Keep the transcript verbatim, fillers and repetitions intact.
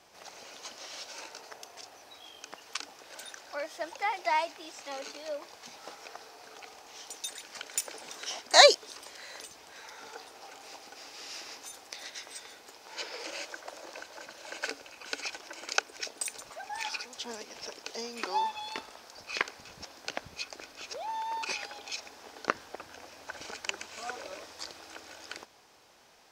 Or sometimes I do snow too. Hey! Still trying to get that angle.